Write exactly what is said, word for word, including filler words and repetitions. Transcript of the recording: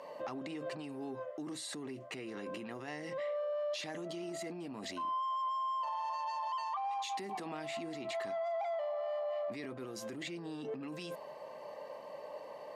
Audioknihu Ursuly K. Le Guinové Čaroděj Zeměmoří. Čte Tomáš Juřička. Vyrobilo sdružení Mluví.